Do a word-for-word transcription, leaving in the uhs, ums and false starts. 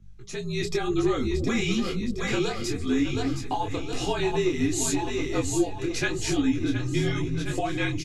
Ten years down the road, we collectively are the pioneers of what potentially the new financial